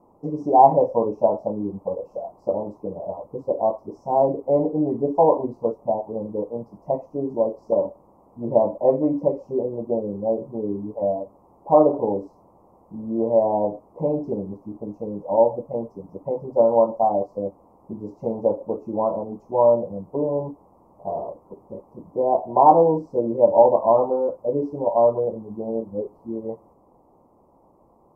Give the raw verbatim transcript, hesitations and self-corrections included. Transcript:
you can see I have Photoshop, so I'm using Photoshop. So I'm just going to uh, push that off to the side, and in your default resource pack, we're going to go into textures like so. You have every texture in the game right here. You have particles, you have paintings. You can change all of the paintings. The paintings are in one file, so you just change up what you want on each one, and boom, uh, put that to that. Models, so you have all the armor, every single armor in the game right here.